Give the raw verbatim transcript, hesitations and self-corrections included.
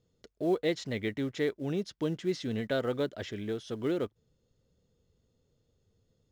OH नॅगेटिव्हचे उणींच पंचवीस युनिटां रगत आशिल्ल्यो सगळ्यो रक्तपेढी सोदून काड.